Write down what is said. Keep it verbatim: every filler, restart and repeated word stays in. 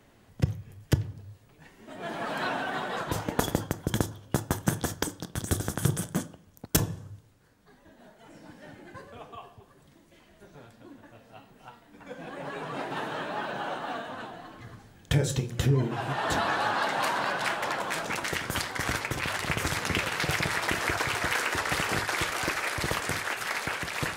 Testing two.